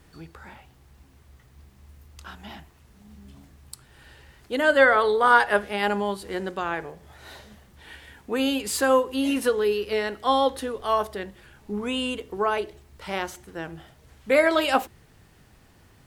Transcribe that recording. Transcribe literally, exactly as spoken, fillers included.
We pray. Amen. You know, there are a lot of animals in the Bible. We so easily and all too often read right past them. Barely a